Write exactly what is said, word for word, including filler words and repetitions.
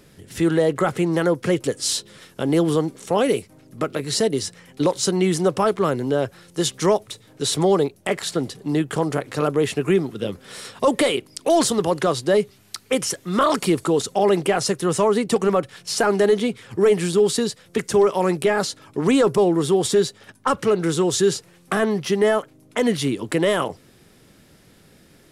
fuel air graphene nanoplatelets. Uh, Neil was on Friday. But like I said, there's lots of news in the pipeline, and uh, this dropped this morning. Excellent new contract collaboration agreement with them. Okay, also on the podcast today, it's Malky, of course, Oil and Gas Sector Authority, talking about Sound Energy, Range Resources, Victoria Oil and Gas, Rio Bold Resources, Upland Resources, and Genel Energy, or Genel.